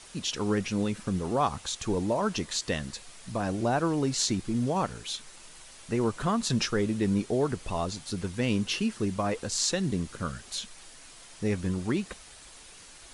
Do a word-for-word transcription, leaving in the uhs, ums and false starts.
reached originally from the rocks to a large extent by laterally seeping waters. They were concentrated in the ore deposits of the vein chiefly by ascending currents. They have been re